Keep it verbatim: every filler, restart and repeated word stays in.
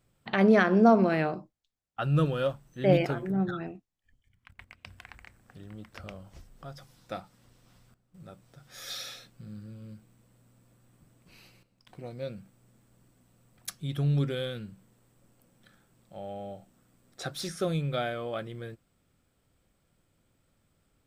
아니, 안 넘어요. 안 넘어요? 네, 일 미터, 안 넘어요. 일 미터가 적다. 낮다. 음, 그러면 이 동물은 어, 잡식성인가요? 아니면